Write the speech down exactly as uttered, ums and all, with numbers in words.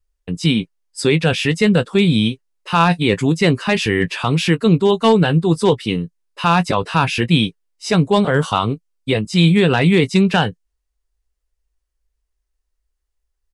技，随着时间的推移，他也逐渐开始尝试更多高难度作品。他脚踏实地，向光而航，演技越来越精湛。